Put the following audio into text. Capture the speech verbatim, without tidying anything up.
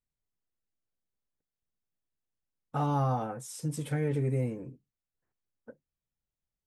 啊，《星际穿越》这个电影，